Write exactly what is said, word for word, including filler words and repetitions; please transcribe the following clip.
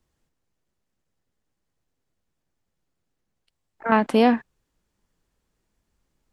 À thế à?